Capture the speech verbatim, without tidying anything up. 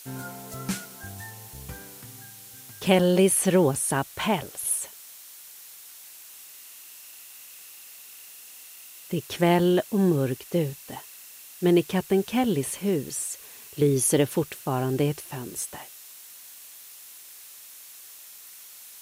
Kellys rosa päls. Det är kväll och mörkt ute, men i katten Kellys hus lyser det fortfarande i ett fönster.